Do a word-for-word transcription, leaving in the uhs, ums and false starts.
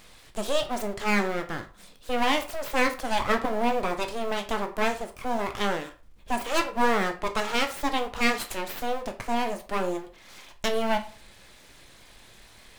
The heat was intolerable. He raised himself to the open window that he might get a breath of cooler air. His head whirled, but the half-sitting posture seemed to clear his brain, and you would